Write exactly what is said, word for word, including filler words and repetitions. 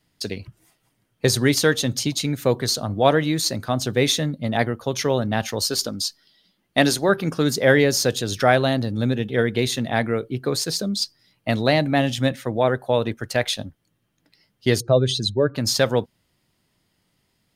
His research and teaching focus on water use and conservation in agricultural and natural systems, and his work includes areas such as dryland and limited irrigation agro-ecosystems and land management for water quality protection. He has published his work in several